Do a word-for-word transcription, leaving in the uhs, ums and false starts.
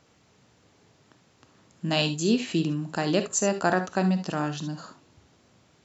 найди фильм коллекция короткометражных